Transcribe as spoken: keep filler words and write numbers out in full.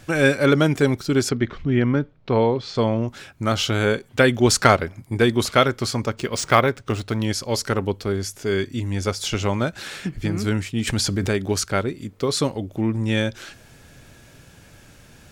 Elementem, który sobie klejemy, to są nasze dajgłoskary. Dajgłoskary to są takie Oscary, tylko że to nie jest Oscar, bo to jest imię zastrzeżone, mhm. więc wymyśliliśmy sobie dajgłoskary i to są ogólnie